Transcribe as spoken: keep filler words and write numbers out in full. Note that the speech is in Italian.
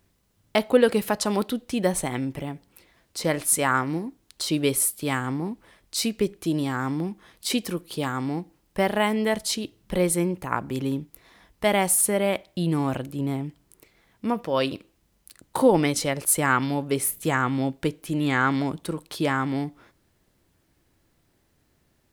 È quello che facciamo tutti da sempre. Ci alziamo, ci vestiamo, ci pettiniamo, ci trucchiamo per renderci presentabili, per essere in ordine. Ma poi, come ci alziamo, vestiamo, pettiniamo, trucchiamo?